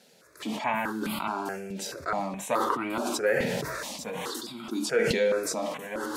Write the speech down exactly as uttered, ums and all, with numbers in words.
Japan and um, South Korea today. So specifically Tokyo and South Korea.